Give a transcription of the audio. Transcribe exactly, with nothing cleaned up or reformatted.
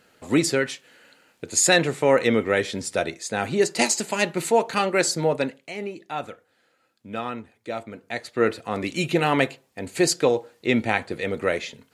research at the Center for Immigration Studies. Now, he has testified before Congress more than any other non-government expert on the economic and fiscal impact of immigration.